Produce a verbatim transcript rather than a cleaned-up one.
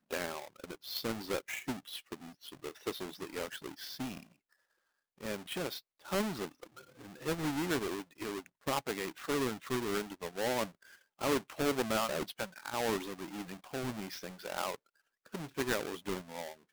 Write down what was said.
down, and it sends up shoots from the thistles that you actually see, and just tons of them. And every year it would, it would propagate further and further into the lawn. I would pull them out. I would spend hours of the evening pulling these things out. Couldn't figure out what was doing wrong.